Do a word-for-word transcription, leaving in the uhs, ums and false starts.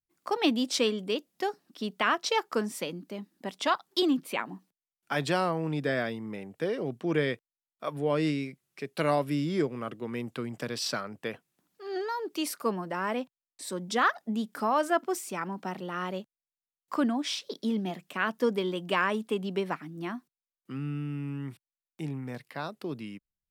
Come dice il detto, chi tace acconsente. Perciò iniziamo. Hai già un'idea in mente oppure vuoi che trovi io un argomento interessante? Non ti scomodare, so già di cosa possiamo parlare. Conosci il mercato delle gaite di Bevagna? Mm, il mercato di